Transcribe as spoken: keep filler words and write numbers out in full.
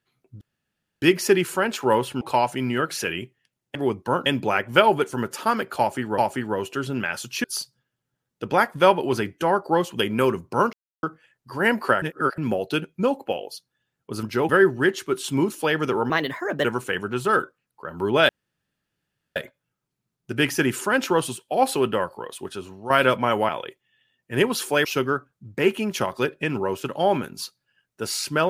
Big City French Roast from Coffee, New York City, with burnt and black velvet from Atomic Coffee Coffee Roasters in Massachusetts. The black velvet was a dark roast with a note of burnt sugar, graham cracker, and malted milk balls. It was a Joe very rich but smooth flavor that reminded her a bit of her favorite dessert, creme brulee. The Big City French Roast was also a dark roast, which is right up my alley, and it was flavored sugar, baking chocolate, and roasted almonds. The smell